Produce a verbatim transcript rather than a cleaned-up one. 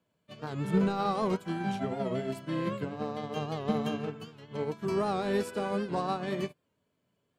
And now to joys begun, O Christ our life,